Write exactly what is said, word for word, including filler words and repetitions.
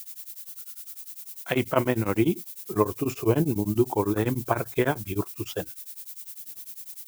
Aipamen hori lortu zuen munduko lehen parkea bihurtu zen.